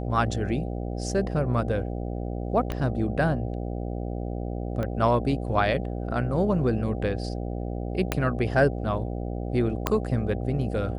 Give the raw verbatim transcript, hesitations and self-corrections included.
"Marjorie," said her mother, "what have you done?" "But now be quiet, and no one will notice. It cannot be helped now. We will cook him with vinegar."